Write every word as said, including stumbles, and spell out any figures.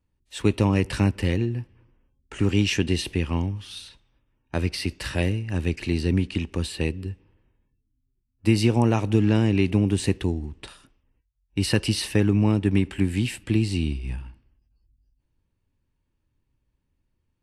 souhaitant être un tel, plus riche d'espérance, avec ses traits, avec les amis qu'il possède, désirant l'art de l'un et les dons de cet autre, et satisfait le moins de mes plus vifs plaisirs.